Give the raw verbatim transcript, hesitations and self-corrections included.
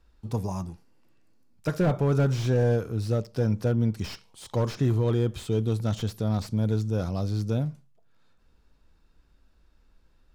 túto vládu. Tak treba povedať, že za ten termín tých skorších volieb sú jednoznačne strana Smer es dé a Hlas es dé.